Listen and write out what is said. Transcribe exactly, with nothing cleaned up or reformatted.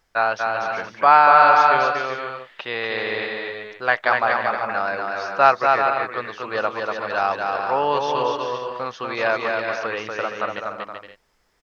estás en tu espacio, que la cámara no terminaba de gustar, porque cuando subía la foto se miraba borroso, cuando subía la historia de Instagram también.